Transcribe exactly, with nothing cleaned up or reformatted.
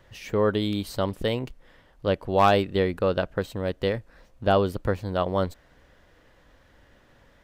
Shorty something. Like why, there you go, that person right there. That was the person that won.